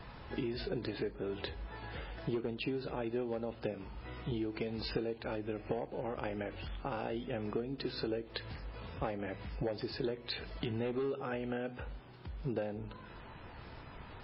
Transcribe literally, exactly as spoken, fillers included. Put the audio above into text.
is disabled. You can choose either one of them. You can select either P O P or I M A P. I am going to select I M A P. Once you select Enable I M A P, then